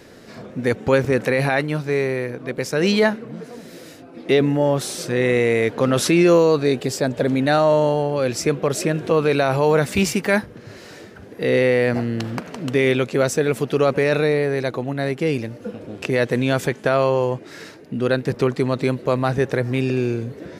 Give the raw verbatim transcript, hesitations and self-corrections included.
Después de tres años de, de pesadilla, hemos eh, conocido de que se han terminado el cien por ciento de las obras físicas eh, de lo que va a ser el futuro A P R de la comuna de Keilen, que ha tenido afectado durante este último tiempo a más de tres mil